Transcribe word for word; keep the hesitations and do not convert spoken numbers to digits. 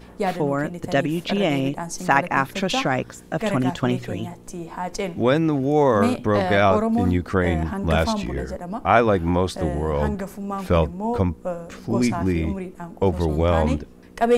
for the W G A SAG-AFTRA strikes of twenty twenty-three. When the war broke out in Ukraine last year, I, like most of the world, felt completely overwhelmed